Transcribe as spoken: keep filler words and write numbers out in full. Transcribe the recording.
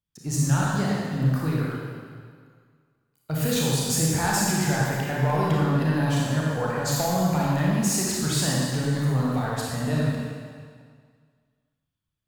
is not yet been cleared. Officials say passenger traffic at Raleigh-Durham International Airport has fallen by ninety-six percent during the coronavirus pandemic.